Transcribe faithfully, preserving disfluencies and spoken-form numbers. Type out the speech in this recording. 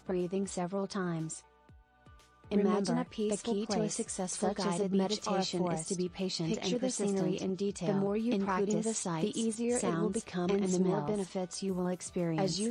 breathing several times. Imagine Remember, a peaceful the key place, to a successful guided meditation is to be patient Picture and persistent. The scenery in detail. The more you practice, the, sights, the easier sounds, it will become and, and the more benefits you will experience. As you